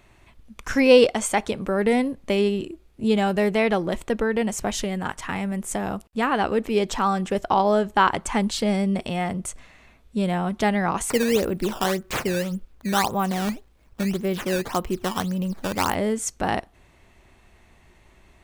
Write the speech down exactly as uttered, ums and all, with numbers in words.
create a second burden. They, you know, they're there to lift the burden, especially in that time. And so, yeah, that would be a challenge with all of that attention and, you know, generosity. It would be hard to not want to individually tell people how meaningful that is. But